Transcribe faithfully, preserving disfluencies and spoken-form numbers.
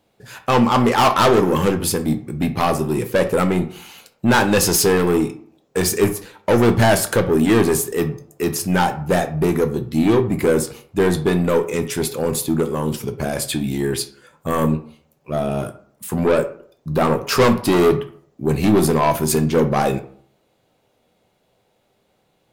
Um, I mean, I, I would one hundred percent be be positively affected. I mean, not necessarily. It's it's over the past couple of years. It's it it's not that big of a deal because there's been no interest on student loans for the past two years. Um, uh, from what Donald Trump did when he was in office and Joe Biden